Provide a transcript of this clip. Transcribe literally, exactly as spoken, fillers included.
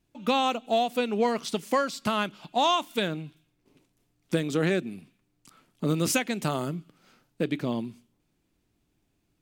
God often works the first time, often things are hidden. And then the second time, they become